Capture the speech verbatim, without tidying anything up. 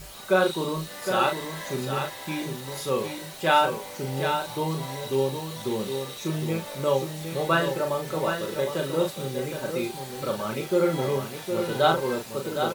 उपकार करून सात शून्य तीन स चार शून्य दोन दोन दोन शून्य नऊ मोबाईल क्रमांक वापरकर्त्याच्या लस नोंदणी खातीर प्रमाणीकरण म्हणून मतदार ओळखपत्र